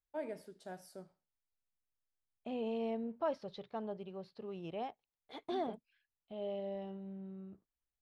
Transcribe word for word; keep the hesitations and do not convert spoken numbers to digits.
Poi che è successo? E poi sto cercando di ricostruire. Mhm. Ehm,